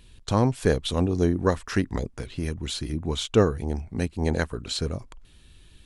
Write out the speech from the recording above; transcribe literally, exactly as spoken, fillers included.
Tom Phipps, under the rough treatment that he had received, was stirring and making an effort to sit up.